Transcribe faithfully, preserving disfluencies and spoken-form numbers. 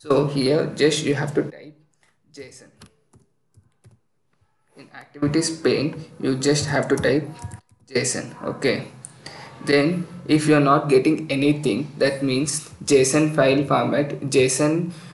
So here just you have to type JSON. In activities pane you just have to type JSON. Okay, then if you are not getting anything, that means JSON file format, JSON